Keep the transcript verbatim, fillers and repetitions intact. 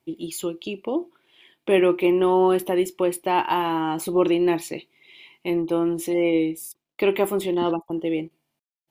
y, y su equipo, pero que no está dispuesta a subordinarse. Entonces, creo que ha funcionado bastante bien.